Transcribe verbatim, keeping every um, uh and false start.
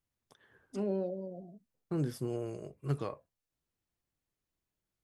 おー。なんで、その、なんか、